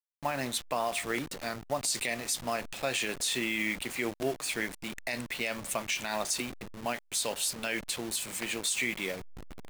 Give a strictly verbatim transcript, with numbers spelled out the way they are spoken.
My name's Bart Reed, and once again it's my pleasure to give you a walkthrough of the N P M functionality in Microsoft's Node tools for Visual Studio.